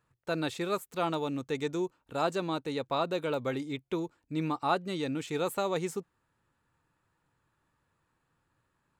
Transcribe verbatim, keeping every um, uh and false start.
ತನ್ನ ಶಿರಸ್ತ್ರಾಣವನ್ನು ತೆಗೆದು ರಾಜಮಾತೆಯ ಪಾದಗಳ ಬಳಿ ಇಟ್ಟು ನಿಮ್ಮ ಆಜ್ಞೆಯನ್ನು ಶಿರಸಾವಹಿಸು